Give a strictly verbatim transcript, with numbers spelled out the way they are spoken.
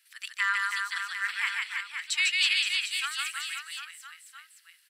For the hours of ahead, two years.